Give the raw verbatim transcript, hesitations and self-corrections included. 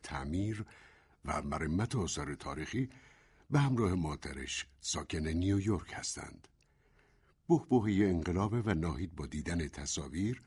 تعمیر و مرمت آثار تاریخی به همراه مادرش ساکن نیویورک هستند. بحبوحه انقلاب و ناهید با دیدن تصاویر